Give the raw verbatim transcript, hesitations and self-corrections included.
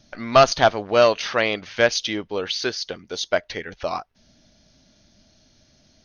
Must have a well-trained vestibular system, the spectator thought.